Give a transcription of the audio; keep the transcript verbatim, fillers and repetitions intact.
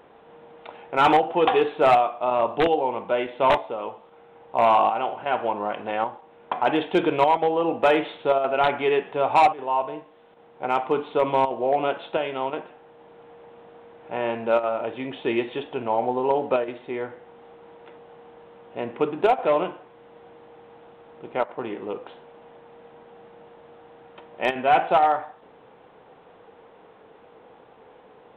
And I'm going to put this uh, uh, bull on a base also. Uh, I don't have one right now. I just took a normal little base uh, that I get at uh, Hobby Lobby, and I put some uh, walnut stain on it. And uh, as you can see, it's just a normal little old base here. And put the duck on it. Look how pretty it looks. And that's our